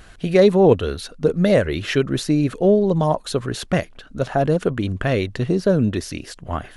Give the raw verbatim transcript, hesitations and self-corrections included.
He gave orders that Mary should receive all the marks of respect that had ever been paid to his own deceased wife.